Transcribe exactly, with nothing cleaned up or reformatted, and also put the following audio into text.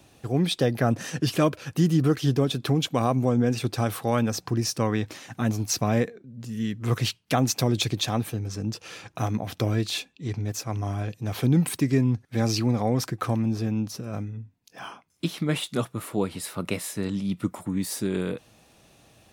rumstenkern. Ich glaube, die, die wirklich die deutsche Tonspur haben wollen, werden sich total freuen, dass Police Story eins und zwei, die wirklich ganz tolle Jackie Chan-Filme sind, ähm, auf Deutsch eben jetzt einmal in einer vernünftigen Version rausgekommen sind. Ähm, ja. Ich möchte noch, bevor ich es vergesse, liebe Grüße